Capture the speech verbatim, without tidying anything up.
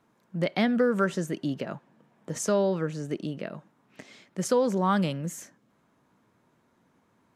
The ember versus the ego. The soul versus the ego. The soul's longings